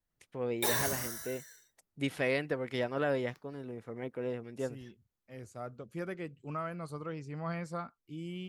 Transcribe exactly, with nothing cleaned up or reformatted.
Tipo, veías a la gente diferente porque ya no la veías con el uniforme del colegio, ¿me entiendes? Sí, exacto. Fíjate que una vez nosotros hicimos esa